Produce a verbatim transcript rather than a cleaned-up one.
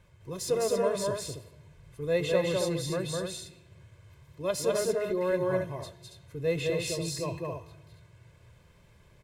Blessed are the merciful, for they shall receive mercy. Blessed are the pure in heart, for they shall see God.